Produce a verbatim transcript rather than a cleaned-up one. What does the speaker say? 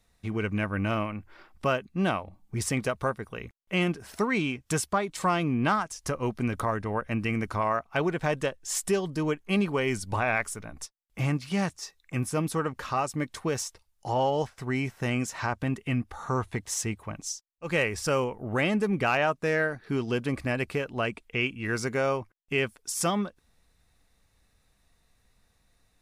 he would have never known. But no, we synced up perfectly. And three, despite trying not to open the car door and ding the car, I would have had to still do it anyways by accident. And yet, in some sort of cosmic twist, all three things happened in perfect sequence. Okay, so random guy out there who lived in Connecticut like eight years ago, if some